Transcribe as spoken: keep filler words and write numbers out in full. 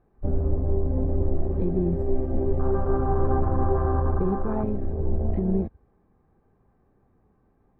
It is be brave and live.